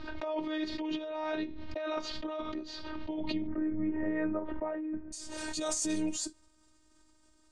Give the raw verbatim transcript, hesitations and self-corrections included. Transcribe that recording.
talvez por gerarem elas próprias pouco emprego e renda ao país, já sejam